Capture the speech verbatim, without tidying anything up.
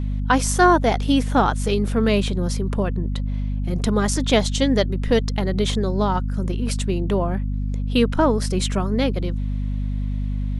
I saw that he thought the information was important, and to my suggestion that we put an additional lock on the east wing door, he opposed a strong negative.